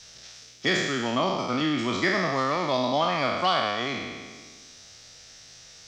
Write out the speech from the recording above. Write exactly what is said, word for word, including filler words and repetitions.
History will note that the news was given the world on the morning of Friday,